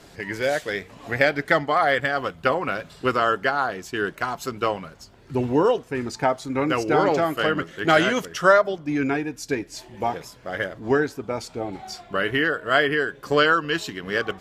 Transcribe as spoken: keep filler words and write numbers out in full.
Exactly. We had to come by and have a donut with our guys here at Cops and Donuts. The world famous Cops and Donuts, the downtown Claremont. Exactly. Now, you've traveled the United States, Buck. Yes, I have. Where's the best donuts? Right here, right here, Clare, Michigan. We had to